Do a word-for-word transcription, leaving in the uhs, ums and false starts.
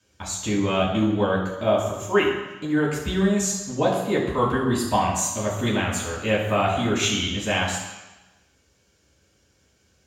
To uh, do work uh, for free. In your experience, what's the appropriate response of a freelancer if uh, he or she is asked,